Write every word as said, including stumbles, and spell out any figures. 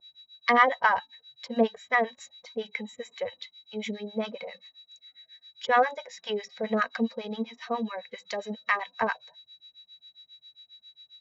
Add up. To make sense, to be consistent, usually negative. John's excuse for not completing his homework just doesn't add up.